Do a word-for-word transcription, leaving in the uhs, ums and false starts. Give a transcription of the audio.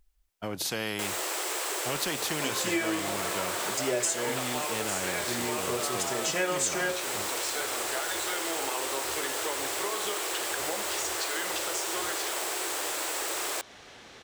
I would say, I would say Tunis is where you want to go. De-esser. The new closest to the channel strip.